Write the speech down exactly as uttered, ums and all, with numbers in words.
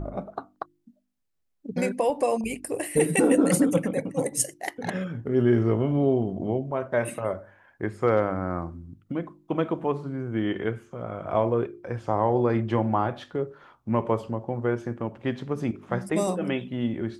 Me poupa o mico. Deixa pra depois. Beleza, vamos, vamos marcar essa, essa, como é, que- como é que eu posso dizer? Essa aula, essa aula idiomática numa próxima conversa, então, porque, tipo assim, faz tempo Vamos. também que eu